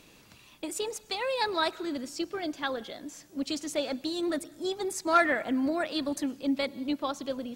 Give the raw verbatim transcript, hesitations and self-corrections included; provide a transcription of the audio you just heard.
It seems very unlikely that a superintelligence, which is to say a being that's even smarter and more able to invent new possibilities